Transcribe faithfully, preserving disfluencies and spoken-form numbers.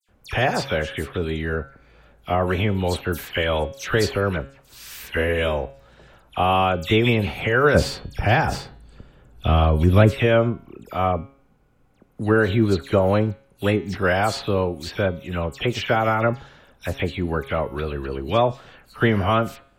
pass, actually, for the year. Uh, Raheem Mostert, fail. Trey Sermon, fail. Uh, Damian Harris, pass. Uh, we liked him uh, where he was going late in draft, so we said, you know, take a shot on him. I think he worked out really, really well. Kareem Hunt,